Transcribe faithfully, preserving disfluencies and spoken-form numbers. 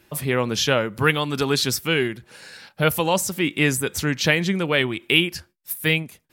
here on the show, Bring on the Delicious Food. Her philosophy is that through changing the way we eat, think,